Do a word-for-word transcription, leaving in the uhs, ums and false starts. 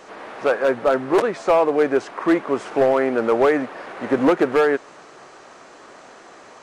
I, I really saw the way this creek was flowing and the way you could look at various